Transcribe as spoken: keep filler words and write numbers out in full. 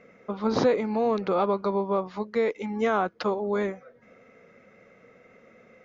bavuze impundu, abagabo bavuge imyato we